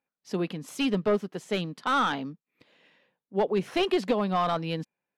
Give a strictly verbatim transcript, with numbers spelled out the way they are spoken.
so we can see them both at the same time, what we think is going on on the inside